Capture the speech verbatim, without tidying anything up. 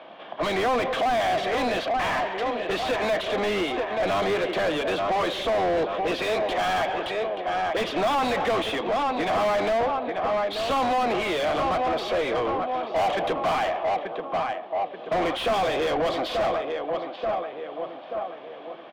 I mean, the only class in this act is sitting next to me, and I'm here to tell you, this boy's soul is intact. It's non-negotiable. You know how I know? Someone here, and I'm not going to say who, offered to buy it. Offered to buy it. Only Charlie here wasn't selling.